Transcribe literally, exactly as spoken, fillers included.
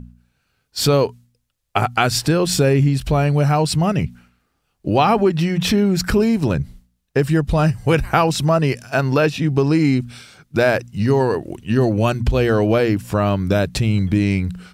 So I, I still say he's playing with house money. Why would you choose Cleveland if you're playing with house money unless you believe that you're you're one player away from that team being